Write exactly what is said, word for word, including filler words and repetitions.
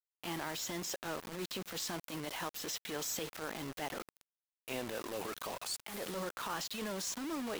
and our sense of reaching for something that helps us feel safer and better. And at lower cost. And at lower cost. You know, some of what